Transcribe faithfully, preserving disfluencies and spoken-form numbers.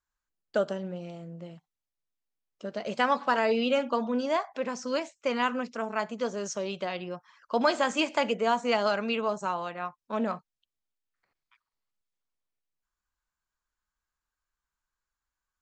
Totalmente. Tota estamos para vivir en comunidad, pero a su vez tener nuestros ratitos en solitario, como esa siesta que te vas a ir a dormir vos ahora, ¿o no?